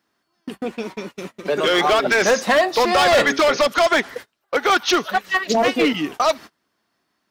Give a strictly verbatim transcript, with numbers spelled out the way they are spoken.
Yo, you got this! Attention! Don't die, baby Taurus, I'm coming! I got you! Hey! I'm